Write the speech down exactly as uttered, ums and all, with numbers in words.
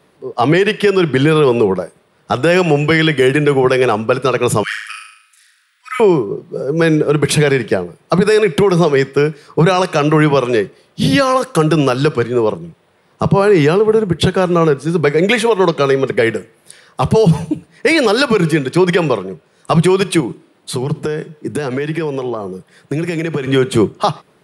അമേരിക്കയിൽ നിന്നൊരു ബില്യണർ വന്നു ഇവിടെ. അദ്ദേഹം മുംബൈയിൽ ഗൈഡിൻ്റെ കൂടെ ഇങ്ങനെ അമ്പലത്തിൽ നടക്കുന്ന സമയത്ത് ഒരു മീൻ ഒരു ഭിക്ഷക്കാരിയിരിക്കുകയാണ്. അപ്പോൾ ഇതങ്ങനെ ഇട്ടുകൊടുക്കുന്ന സമയത്ത് ഒരാളെ കണ്ടൊഴി പറഞ്ഞ് ഇയാളെ കണ്ട് നല്ല പരി എന്ന് പറഞ്ഞു. അപ്പോൾ ഇയാൾ ഇവിടെ ഒരു ഭിക്ഷക്കാരനാണ്, ഇംഗ്ലീഷ് പറഞ്ഞു കൊടുക്കുകയാണ് ഈ മറ്റേ ഗൈഡ്. അപ്പോൾ ഏയ് നല്ല പരിചയമുണ്ട് ചോദിക്കാൻ പറഞ്ഞു. അപ്പോൾ ചോദിച്ചു, സുഹൃത്തെ ഇത് അമേരിക്ക വന്നുള്ളതാണ്, നിങ്ങൾക്ക് എങ്ങനെ പരിചയം ചോദിച്ചു. ഹാ